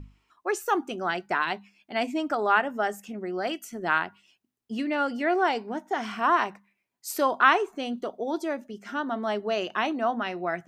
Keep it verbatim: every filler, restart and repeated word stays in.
or something like that. And I think a lot of us can relate to that. You know, you're like, what the heck? So I think the older I've become, I'm like, wait, I know my worth.